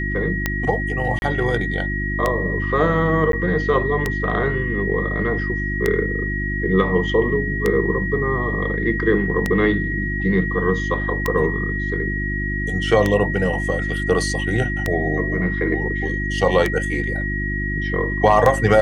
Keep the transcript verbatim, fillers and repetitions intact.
فاهم؟ ممكن هو حل وارد يعني. آه، فربنا يسّر الله المستعان، وأنا هاشوف اللي هاوصل له و وربنا يكرم وربنا يدّيني القرار الصح والقرار السليم. إن شاء الله ربنا يوفقك للاختيار الصحيح و ربنا يخليك يا و باشا. وإن شاء الله هيبقى خير يعني. إن شاء الله. وعرّفني بقى